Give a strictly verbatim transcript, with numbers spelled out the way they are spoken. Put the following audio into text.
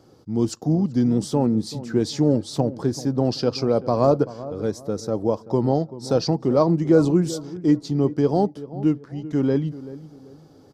Moscou, dénonçant une situation sans précédent, cherche la parade. Reste à savoir comment, sachant que l'arme du gaz russe est inopérante depuis que la Lituanie